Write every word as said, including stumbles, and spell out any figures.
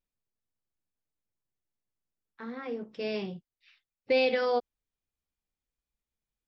Ay, ok. Pero,